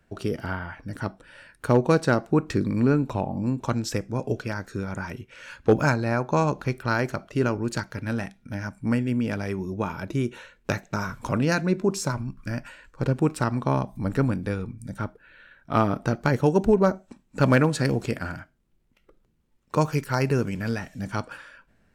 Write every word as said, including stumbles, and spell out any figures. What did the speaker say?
โอ เค อาร์ นะครับเขาก็จะพูดถึงเรื่องของคอนเซปต์ว่า โอ เค อาร์ คืออะไรผมอ่านแล้วก็คล้ายๆกับที่เรารู้จักกันนั่นแหละนะครับไม่ได้มีอะไรหวือหวาที่แตกต่างขออนุญาตไม่พูดซ้ำนะเพราะถ้าพูดซ้ำก็มันก็เหมือนเดิมนะครับถัดไปเขาก็พูดว่าทำไมต้องใช้ โอ เค อาร์ ก็คล้ายๆเดิมอีกนั่นแหละนะครับ